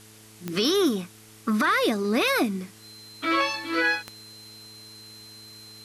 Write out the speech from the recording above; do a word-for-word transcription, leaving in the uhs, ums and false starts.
V. Violin.